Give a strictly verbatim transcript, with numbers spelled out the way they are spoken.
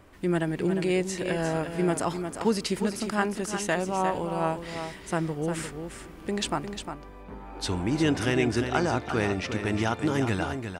wie man damit umgeht, äh, wie man es auch positiv nutzen kann für sich selber oder seinen Beruf. Bin gespannt. Zum Medientraining sind alle aktuellen Stipendiaten eingeladen.